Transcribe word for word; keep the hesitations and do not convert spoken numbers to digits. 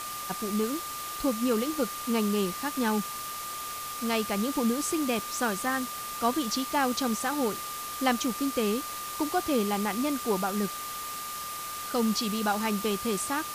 phụ nữ thuộc nhiều lĩnh vực, ngành nghề khác nhau. Ngay cả những phụ nữ xinh đẹp, giỏi giang, có vị trí cao trong xã hội, làm chủ kinh tế, cũng có thể là nạn nhân của bạo lực. Không chỉ bị bạo hành về thể xác,